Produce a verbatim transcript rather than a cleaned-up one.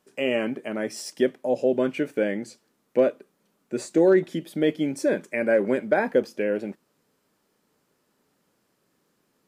and, and I skip a whole bunch of things, but the story keeps making sense. And I went back upstairs and